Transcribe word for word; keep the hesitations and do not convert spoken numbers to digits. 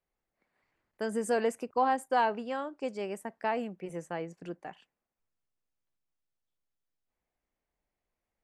Entonces solo es que cojas tu avión, que llegues acá y empieces a disfrutar.